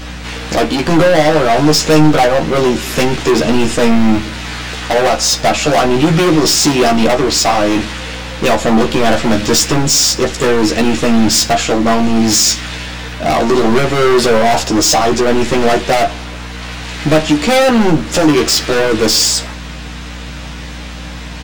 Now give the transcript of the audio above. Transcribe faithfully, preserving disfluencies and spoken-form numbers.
Like, you can go all around this thing, but I don't really think there's anything all that special. I mean, you'd be able to see on the other side, you know, from looking at it from a distance, if there's anything special down these uh, little rivers or off to the sides or anything like that. But you can fully explore this